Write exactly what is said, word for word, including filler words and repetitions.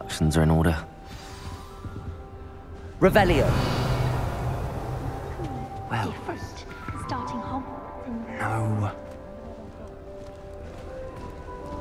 Actions are in order. Revelio. Well. First, starting home. No.